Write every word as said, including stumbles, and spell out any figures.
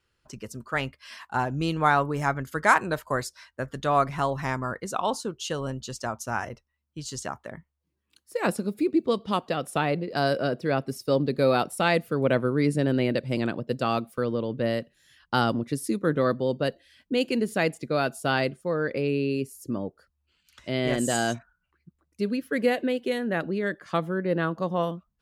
to get some crank. Uh, meanwhile, we haven't forgotten, of course, that the dog Hellhammer is also chilling just outside. He's just out there. So yeah, so a few people have popped outside uh, uh, throughout this film to go outside for whatever reason, and they end up hanging out with the dog for a little bit, um, which is super adorable. But Macon decides to go outside for a smoke. And yes. uh, did we forget, Macon, that we are covered in alcohol?